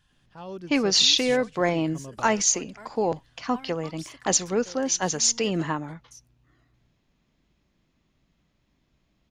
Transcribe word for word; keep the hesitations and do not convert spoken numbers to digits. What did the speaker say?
He was sheer brains, icy, cool, calculating, as ruthless as a steam hammer.